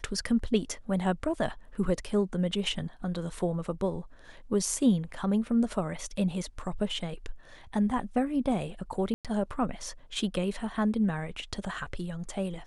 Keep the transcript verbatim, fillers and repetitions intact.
was complete when her brother, who had killed the magician under the form of a bull, was seen coming from the forest in his proper shape, and that very day, according to her promise, she gave her hand in marriage to the happy young tailor.